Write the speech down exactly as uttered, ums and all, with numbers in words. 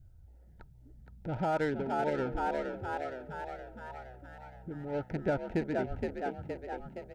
The hotter the water, the more conductivity.